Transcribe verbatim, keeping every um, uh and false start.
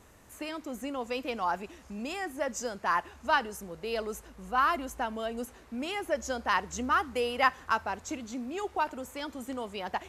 novecentos e noventa e nove. Mesa de jantar, vários modelos, vários tamanhos, mesa de jantar de madeira a partir de mil quatrocentos e noventa.